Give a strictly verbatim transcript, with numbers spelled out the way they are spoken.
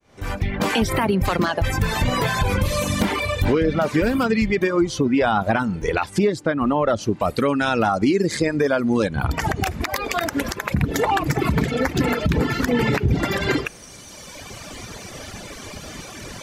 Estar informado. Pues la ciudad de Madrid vive hoy su día grande, la fiesta en honor a su patrona, la Virgen de la Almudena.